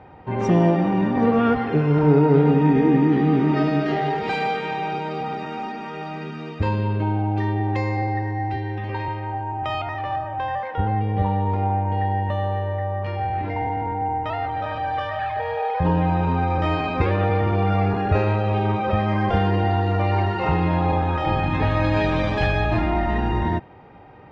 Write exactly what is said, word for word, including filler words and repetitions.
สมรักเอ่